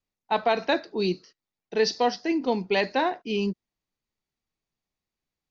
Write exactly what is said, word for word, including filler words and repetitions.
Apartat huit. Resposta incompleta i